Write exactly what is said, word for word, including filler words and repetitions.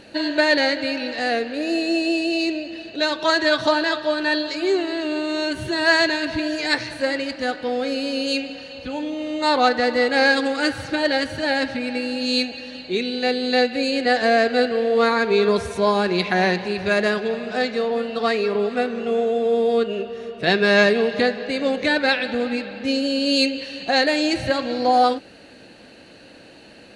البلد الأمين لقد خلقنا الإنسان في أحسن تقويم ثم رددناه أسفل سافلين إلا الذين آمنوا وعملوا الصالحات فلهم أجر غير ممنون فما يكذبك بعد بالدين أليس الله